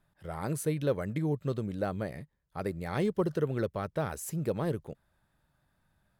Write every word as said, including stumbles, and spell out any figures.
Wrong சைடுல வண்டி ஓட்டுனதும் இல்லாம அதை நியாயப்படுத்துறவங்கள பாத்தா அசிங்கமா இருக்கும்.